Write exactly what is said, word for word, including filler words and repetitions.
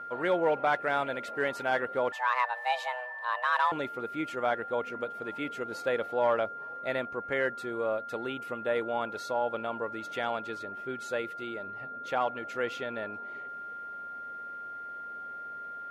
A real-world background and experience in agriculture. I have a vision uh, not only for the future of agriculture, but for the future of the state of Florida, and am prepared to uh, to lead from day one to solve a number of these challenges in food safety and child nutrition and